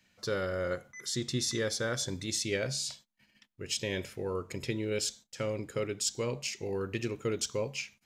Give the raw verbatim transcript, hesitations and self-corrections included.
uh, C T C S S and D C S, which stand for Continuous Tone Coded Squelch or Digital Coded Squelch.